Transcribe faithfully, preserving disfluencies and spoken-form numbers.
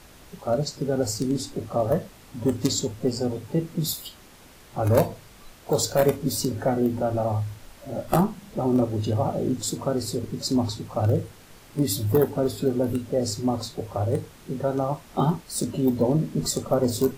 Donc on reste dans la sinus au carré de t sur t zéro t plus phi. Alors, cos carré plus sin carré égale à euh, un. Là, on aboutira à x au carré sur x max au carré plus v au carré sur la vitesse max au carré égale à un, ce qui donne x au carré sur